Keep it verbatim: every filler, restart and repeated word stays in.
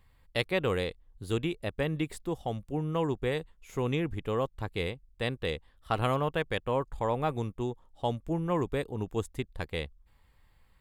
একেদৰে, যদি এপেণ্ডিক্সটো সম্পূৰ্ণৰূপে শ্ৰোণিৰ ভিতৰত থাকে, তেন্তে সাধাৰণতে পেটৰ ঠৰঙা গুণটো সম্পূৰ্ণৰূপে অনুপস্থিত থাকে।